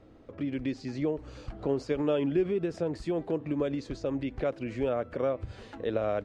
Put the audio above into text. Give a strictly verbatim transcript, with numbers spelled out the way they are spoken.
A pris de décision concernant une levée des sanctions contre le Mali ce samedi quatre juin à Accra. Elle a